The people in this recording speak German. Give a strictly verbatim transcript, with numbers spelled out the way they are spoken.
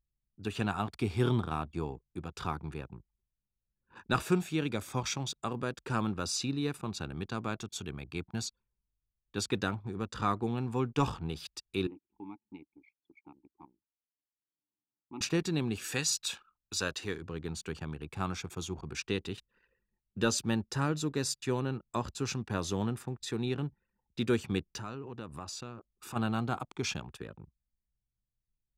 durch eine Art Gehirnradio übertragen werden. Nach fünfjähriger Forschungsarbeit kamen Wassiljew und seine Mitarbeiter zu dem Ergebnis, dass Gedankenübertragungen wohl doch nicht elektromagnetisch zustande kommen. Man stellte nämlich fest, seither übrigens durch amerikanische Versuche bestätigt, dass Mentalsuggestionen auch zwischen Personen funktionieren, die durch Metall oder Wasser voneinander abgeschirmt werden.